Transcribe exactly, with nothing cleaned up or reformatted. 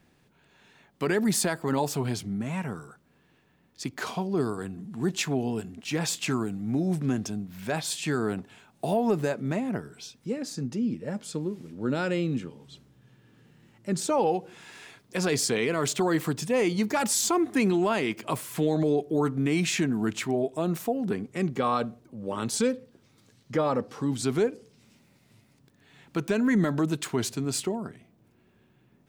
But every sacrament also has matter. See, color and ritual and gesture and movement and vesture and all of that matters. Yes, indeed, absolutely. We're not angels. And so, as I say, in our story for today, you've got something like a formal ordination ritual unfolding, and God wants it, God approves of it. But then remember the twist in the story.